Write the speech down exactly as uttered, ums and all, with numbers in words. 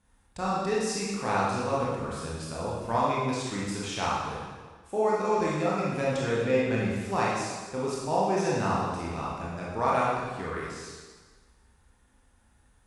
Tom did see crowds of other persons, though, thronging the streets of Shopton, for though the young inventor had made many flights, there was always a novelty about them that brought out the curious.